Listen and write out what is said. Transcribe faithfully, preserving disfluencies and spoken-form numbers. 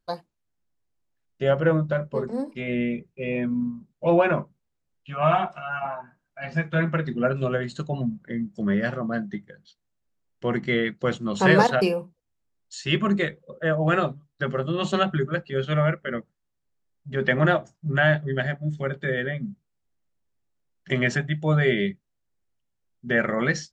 Ah, Te iba a preguntar ujú. porque, em, o bueno, yo a, a, a ese actor en particular no lo he visto como en comedias románticas, porque, pues no A sé, o sea, Matthew. sí, porque, eh, o bueno, de pronto no son las películas que yo suelo ver, pero yo tengo una, una imagen muy fuerte de él en, en ese tipo de, de roles